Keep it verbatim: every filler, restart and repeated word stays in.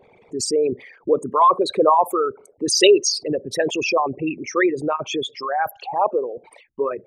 The same. What the Broncos can offer the Saints in a potential Sean Payton trade is not just draft capital, but